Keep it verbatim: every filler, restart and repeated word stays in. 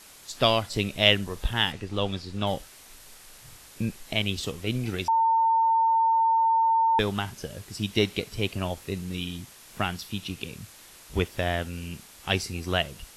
starting Edinburgh pack as long as there's not any sort of injuries. Still matter because he did get taken off in the France-Fiji game with um, icing his leg.